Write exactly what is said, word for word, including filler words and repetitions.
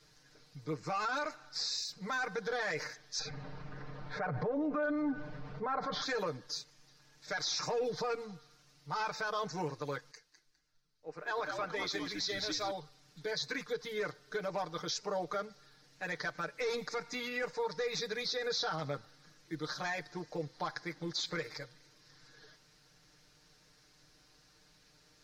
Bewaard, maar bedreigd. Verbonden, maar verschillend. Verschoven, maar verantwoordelijk. Over elk van deze drie zinnen zal best drie kwartier kunnen worden gesproken. En ik heb maar één kwartier voor deze drie zinnen samen. U begrijpt hoe compact ik moet spreken.